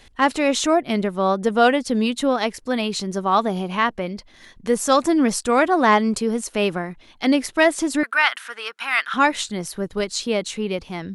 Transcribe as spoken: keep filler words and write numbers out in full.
After a short interval devoted to mutual explanations of all that had happened, the Sultan restored Aladdin to his favor and expressed his regret for the apparent harshness with which he had treated him.